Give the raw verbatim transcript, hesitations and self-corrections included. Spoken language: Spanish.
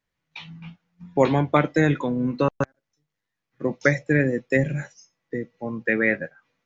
Forman parte del conjunto de arte rupestre de Terras de Pontevedra.